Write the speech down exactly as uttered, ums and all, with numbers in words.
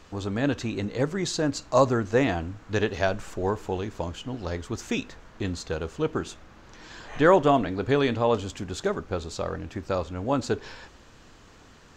was a manatee in every sense other than that it had four fully functional legs with feet instead of flippers. Daryl Domning, the paleontologist who discovered Pesosaurin in two thousand one, said,